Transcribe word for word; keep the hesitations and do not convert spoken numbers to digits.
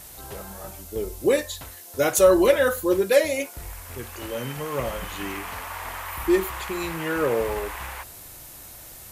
Glenmorangie Blue, which, that's our winner for the day. It's Glenmorangie, fifteen-year-old